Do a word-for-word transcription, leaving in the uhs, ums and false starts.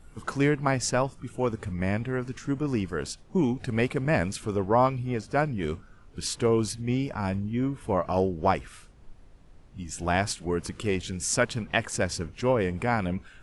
have cleared myself before the commander of the true believers, who, to make amends for the wrong he has done you, bestows me on you for a wife." These last words occasioned such an excess of joy in Ganem